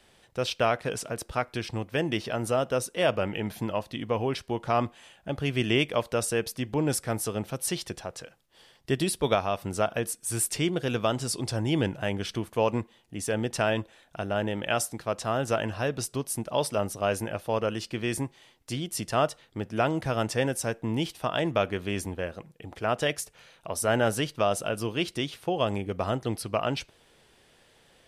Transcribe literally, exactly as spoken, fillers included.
dass Starke es als praktisch notwendig ansah, dass er beim Impfen auf die Überholspur kam, ein Privileg, auf das selbst die Bundeskanzlerin verzichtet hatte. Der Duisburger Hafen sei als systemrelevantes Unternehmen eingestuft worden, ließ er mitteilen. Alleine im ersten Quartal sei ein halbes Dutzend Auslandsreisen erforderlich gewesen, die, Zitat, mit langen Quarantänezeiten nicht vereinbar gewesen wären. Im Klartext, aus seiner Sicht war es also richtig, vorrangige Behandlung zu beanspruchen.